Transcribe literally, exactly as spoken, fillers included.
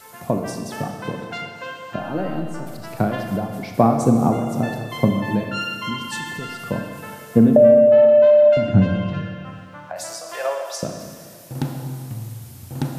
Policies verantwortet. Bei aller Ernsthaftigkeit darf Spaß im Arbeitsalltag von Madeleine nicht zu kurz kommen. Damit heißt es auf ihrer Website.